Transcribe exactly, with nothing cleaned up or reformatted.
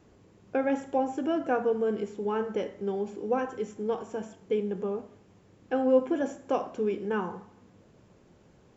a responsible government is one that knows what is not sustainable and will put a stop to it now